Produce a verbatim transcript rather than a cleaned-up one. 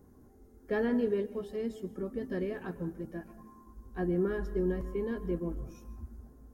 Cada nivel posee su propia tarea a completar, además de una escena de bonus.